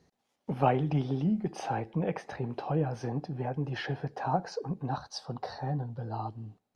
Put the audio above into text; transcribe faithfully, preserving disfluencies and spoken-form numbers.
Weil die Liegezeiten extrem teuer sind, werden die Schiffe tags und nachts von Kränen beladen.